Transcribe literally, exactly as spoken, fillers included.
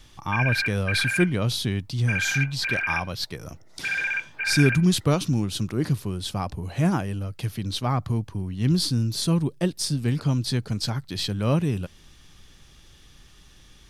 arbejdsskader, og selvfølgelig også øh, de her psykiske arbejdsskader. Sidder du med spørgsmål, som du ikke har fået svar på her, eller kan finde svar på på hjemmesiden, så er du altid velkommen til at kontakte Charlotte eller